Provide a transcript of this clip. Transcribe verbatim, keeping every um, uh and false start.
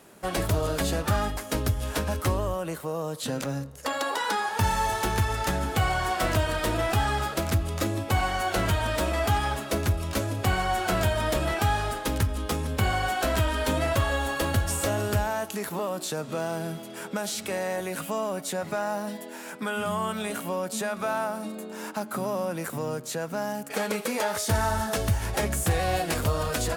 לכבוד שבת, הכל לכבוד שבת. סלט לכבוד שבת, משקה לכבוד שבת, מלון לכבוד שבת, הכל לכבוד שבת. קניתי עכשיו אקסל לכבוד שבת.